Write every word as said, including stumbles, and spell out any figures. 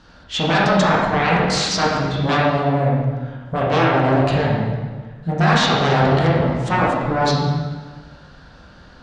She went into a quiet, silent dwelling room where Barry never came, and there she lay at a table full of poison.